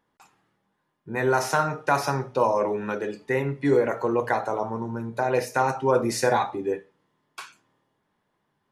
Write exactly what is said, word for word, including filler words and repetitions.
Nella Sancta Sanctorum del tempio era collocata la monumentale statua di Serapide.